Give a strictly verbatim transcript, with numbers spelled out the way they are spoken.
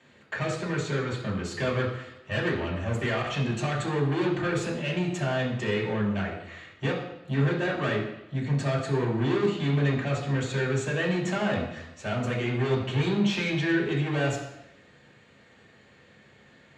Customer service from Discover. Everyone has the option to talk to a real person anytime, day or night. Yep, you heard that right. You can talk to a real human in customer service at any time. Sounds like a real game changer if you ask